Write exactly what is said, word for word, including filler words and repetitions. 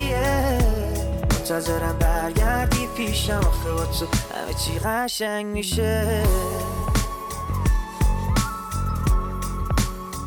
منتظرم برگردی پیشم، آخه با تو همه چی قشنگ میشه.